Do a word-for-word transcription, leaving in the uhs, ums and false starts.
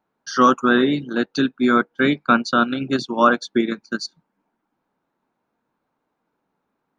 wrote very little poetry concerning his war experiences.